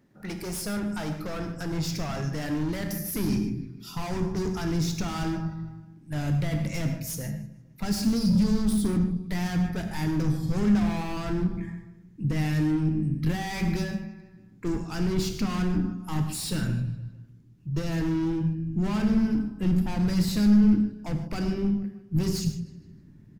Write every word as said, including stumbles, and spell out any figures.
application icon uninstall. Then let's see how to uninstall uh, that apps. Firstly, you should tap and hold on, then drag to uninstall option. Then one information open which